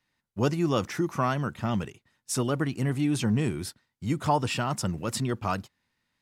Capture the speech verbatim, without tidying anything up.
Whether you love true crime or comedy, celebrity interviews or news, you call the shots on what's in your podcast.